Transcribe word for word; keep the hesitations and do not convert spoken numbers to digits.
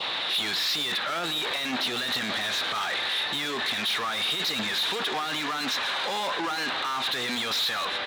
You see it early and you let him pass by. You can try hitting his foot while he runs or run after him yourself.